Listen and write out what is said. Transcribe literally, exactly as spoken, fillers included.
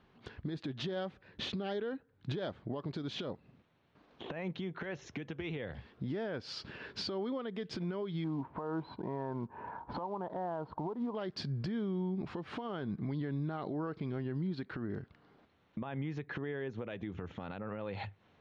Mister Jeff Schneider. Jeff, welcome to the show. Thank you, Chris. Good to be here. Yes. So we want to get to know you first. And so I want to ask, what do you like to do for fun when you're not working on your music career? My music career is what I do for fun. I don't really